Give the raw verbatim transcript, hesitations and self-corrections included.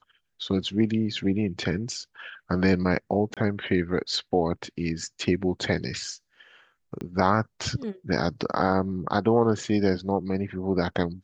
So it's really, it's really intense. And then my all-time favorite sport is table tennis. That, Hmm. that um, I don't want to say there's not many people that can